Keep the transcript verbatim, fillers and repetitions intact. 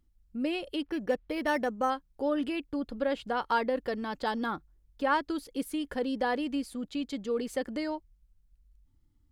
में इक ग'त्ते दा डब्बा कोलगेट टूथब्रश दा आर्डर करना चाह्न्नां, क्या तुस इस्सी खरीदारी दी सूची च जोड़ी सकदे ओ ?